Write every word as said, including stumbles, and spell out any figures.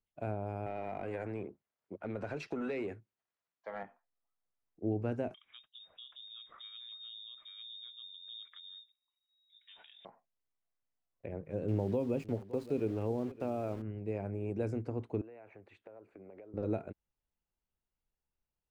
آه يعني ما دخلش كلية، تمام. وبدأ. صح. يعني الموضوع مبقاش مقتصر اللي هو انت يعني لازم تاخد كلية عشان تشتغل في المجال ده، لا.